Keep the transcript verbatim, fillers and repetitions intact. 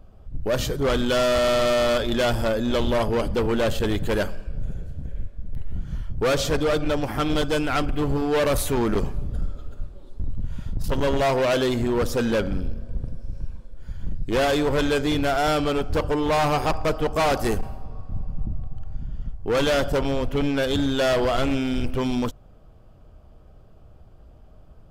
وأشهد أن لا إله إلا الله وحده لا شريك له، وأشهد أن محمدًا عبده ورسوله صلى الله عليه وسلم. يا أيها الذين آمنوا اتقوا الله حق تقاته ولا تموتن إلا وأنتم مسلمون.